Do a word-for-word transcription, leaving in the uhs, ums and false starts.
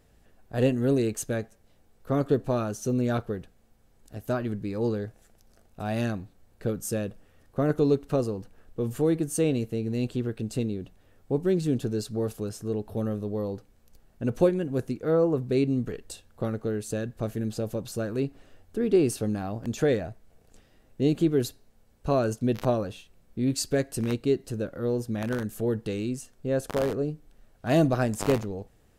I didn't really expect. Chronicler paused, suddenly awkward. I thought you would be older. I am, Coates said. Chronicle looked puzzled, but before he could say anything, the innkeeper continued. What brings you into this worthless little corner of the world? An appointment with the Earl of Baden-Britt, Chronicler said, puffing himself up slightly. Three days from now, in Treya. The innkeepers paused mid-polish. You expect to make it to the Earl's manor in four days? He asked quietly. I am behind schedule,